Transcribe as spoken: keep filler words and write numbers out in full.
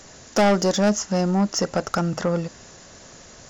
стал держать свои эмоции под контролем